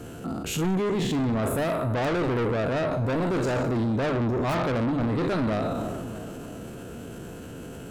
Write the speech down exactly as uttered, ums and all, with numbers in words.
ಶೃಂಗೇರಿ ಶ್ರೀನಿವಾಸ ಬಾಳೆ ಬೆಳೆಗಾರ ದನದ ಜಾತ್ರೆಯಿಂದ ಒಂದು ಆಕಳನ್ನು ಮನೆಗೆ ತಂದ.